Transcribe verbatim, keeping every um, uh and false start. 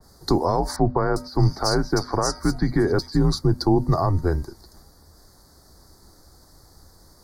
so auf, wobei er zum Teil sehr fragwürdige Erziehungsmethoden anwendet.